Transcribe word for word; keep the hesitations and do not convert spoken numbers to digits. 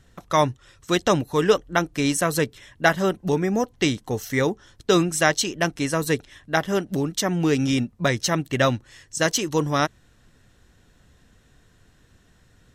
com với tổng khối lượng đăng ký giao dịch đạt hơn bốn mươi mốt tỷ cổ phiếu, tương giá trị đăng ký giao dịch đạt hơn bốn trăm mười nghìn bảy trăm tỷ đồng, giá trị vốn hóa